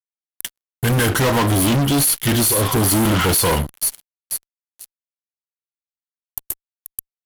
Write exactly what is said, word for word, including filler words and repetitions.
Wenn der Körper gesund ist, geht es auch der Seele besser.